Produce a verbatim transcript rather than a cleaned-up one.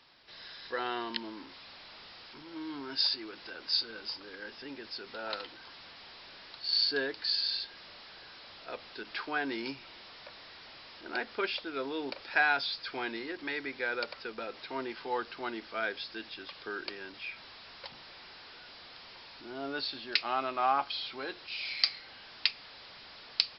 from, um, let's see what that says there. I think it's about six up to twenty. And I pushed it a little past twenty. It maybe got up to about twenty-four, twenty-five stitches per inch. Now this is your on and off switch.